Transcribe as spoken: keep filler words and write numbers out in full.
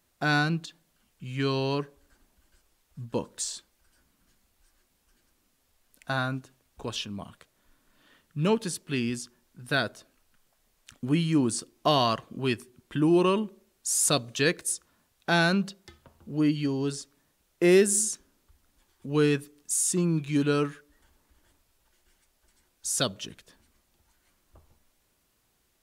and your books. And question mark. Notice please that we use are with plural subjects and we use is with singular subject.